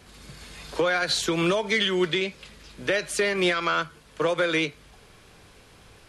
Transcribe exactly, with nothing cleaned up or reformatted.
koja su mnogi ljudi decenijama proveli